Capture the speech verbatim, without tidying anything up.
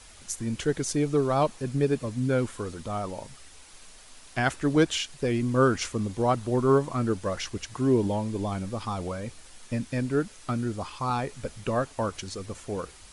as the intricacy of the route admitted of no further dialogue. After which they emerged from the broad border of underbrush which grew along the line of the highway, and entered under the high but dark arches of the fort.